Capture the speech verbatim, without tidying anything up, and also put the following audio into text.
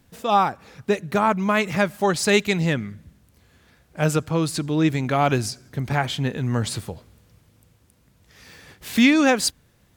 thought that God might have forsaken him, as opposed to believing God is compassionate and merciful. Few have